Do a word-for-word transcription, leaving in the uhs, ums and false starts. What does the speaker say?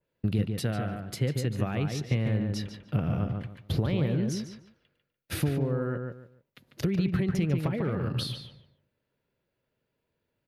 get uh, tips, advice, and uh, plans for three D printing of firearms.